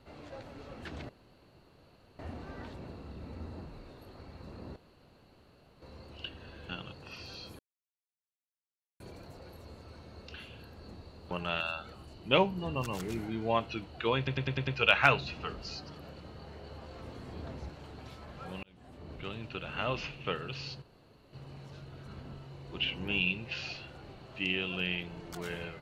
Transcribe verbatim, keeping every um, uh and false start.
Wanna? No, no, no, no. We we want to go into the house first. We want to go into the house first, which means dealing with